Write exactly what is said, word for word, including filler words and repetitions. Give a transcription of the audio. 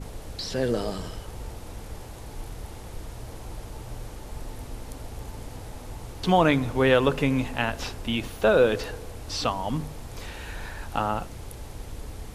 Selah. This morning we are looking at the third psalm. Uh,